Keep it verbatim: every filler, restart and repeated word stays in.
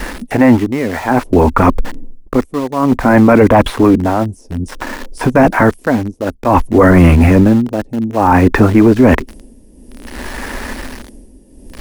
An engineer half woke up, but for a long time muttered absolute nonsense, so that our friends left off worrying him and let him lie till he was ready.